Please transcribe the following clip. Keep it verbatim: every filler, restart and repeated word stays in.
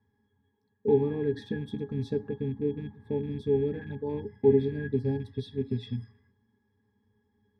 Overall extends to the concept of improving performance over and above original design specification.